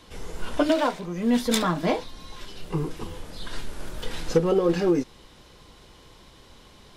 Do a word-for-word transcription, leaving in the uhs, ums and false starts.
Onorabulo rino simava eh? Mm. Sabana on highway.